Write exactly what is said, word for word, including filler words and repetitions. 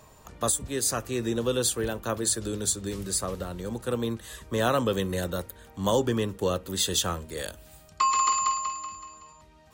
පසුගිය සතියේ දිනවල ශ්‍රී ලංකාවේ සිදුවන සිදුවීම් දෙස අවධානය යොමු කරමින් මේ ආරම්භ වෙන්නේ අදත් මව්බිමෙන් පුවත් විශේෂාංගය.